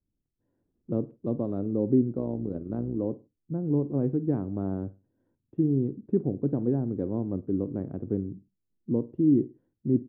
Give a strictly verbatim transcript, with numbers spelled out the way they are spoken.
แล้วแล้วตอนนั้นโรบินก็เหมือนนั่งรถนั่งรถอะไรสักอย่างมาที่ที่ผมก็จำไม่ได้เหมือนกันว่ามันเป็นรถอะไรอาจจะเป็นรถที่มี